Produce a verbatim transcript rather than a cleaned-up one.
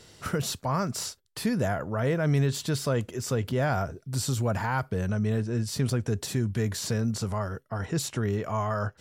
response to that, right? I mean, it's just like, it's like, yeah, this is what happened. I mean, it, it seems like the two big sins of our, our history are